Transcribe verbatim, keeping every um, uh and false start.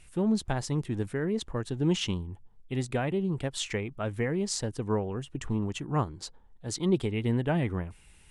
Film is passing through the various parts of the machine. It is guided and kept straight by various sets of rollers between which it runs, as indicated in the diagram.